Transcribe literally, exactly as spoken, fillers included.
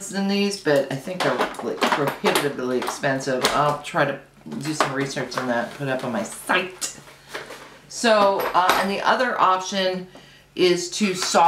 than these, but I think they're like prohibitively expensive. I'll try to do some research on that, put it up on my site. So, uh, and the other option is to solve